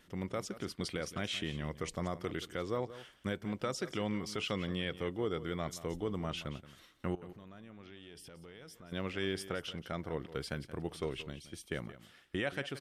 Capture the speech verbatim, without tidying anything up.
В мотоцикле, в смысле оснащения, вот то, что Анатолий сказал, на этом мотоцикле, он совершенно не этого года, а двенадцатого года машина. Вот. Но на нем уже есть эй би эс, на нем уже есть трекшн-контроль, то есть антипробуксовочная система. И я хочу